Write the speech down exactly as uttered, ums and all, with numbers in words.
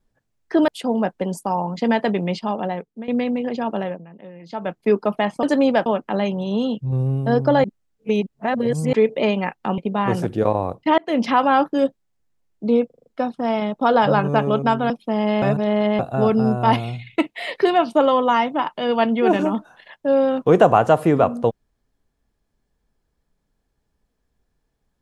คือมันชงแบบเป็นซองใช่ไหมแต่บิ่มไม่ชอบอะไรไม่ไม่ไม่ค่อยชอบอะไรแบบนั้นเออชอบแบบฟิลกาแฟส้มจะมีแบบสดอะไรอย่างนี้อืเออก็เลยมมีแค่อืบื้อดริปมเองอ่ะเอามาที่บ้านแบบโอ้สุดยอดใช่ตื่นเช้ามาก็คือดริปกาแฟพอหลังเอหลังจากรดอน้ำกาแฟกาแฟอ่าวนอ่าไปคือแบบสโลว์ไลฟ์อะเออวันหยุดอะเนาะเออเฮ้ยแต่บาสจะฟีลอืมแบบตรง